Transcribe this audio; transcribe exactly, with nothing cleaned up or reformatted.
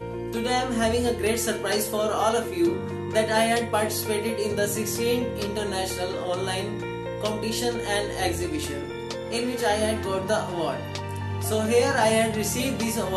Today I am having a great surprise for all of you that I had participated in the sixteenth International Online Competition and Exhibition in which I had got the award. So here I had received this award.